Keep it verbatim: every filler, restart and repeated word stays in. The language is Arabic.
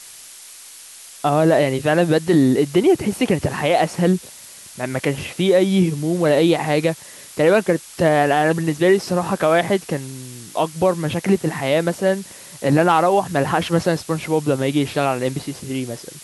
اه لا يعني فعلا بجد ال- الدنيا تحس كانت الحياة اسهل. ما ما كانش فيه اي هموم ولا اي حاجة. تقريبا كانت انا بالنسبة لي الصراحة كواحد كان اكبر مشاكلي في الحياة مثلا اللي انا اروح ملحقش مثلا سبونج بوب لما يجي يشتغل على ام بي سي ثري مثلا.